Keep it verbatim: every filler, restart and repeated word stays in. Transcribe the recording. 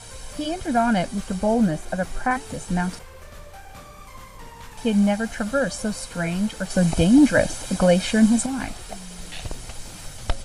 He entered on it with the boldness of a practiced mountaineer. He had never traversed so strange or so dangerous a glacier in his life.